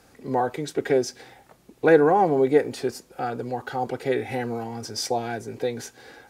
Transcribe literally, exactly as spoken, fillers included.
markings, because later on when we get into uh, the more complicated hammer-ons and slides and things